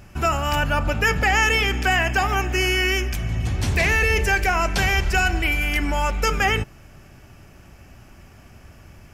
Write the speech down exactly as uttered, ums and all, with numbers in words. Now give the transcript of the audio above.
ਰੱਬ ਦੇ ਪੈਰੀ ਪੈ ਜਾਂਦੀ ਤੇਰੀ ਜਗ੍ਹਾ ਤੇ ਜਾਨੀ ਮੌਤ ਮੈਂ